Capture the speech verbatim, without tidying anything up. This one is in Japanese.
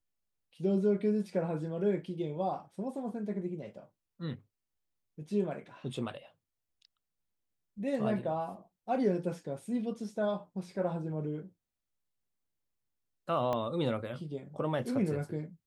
起動状況時から始まる期限はそもそも選択できないと。うん。宇宙生まれか。宇宙生まれや。で、なんか、あるよね、確か水没した星から始まる。ああ、海の楽園。期限。この前使ったやつ。海の楽園。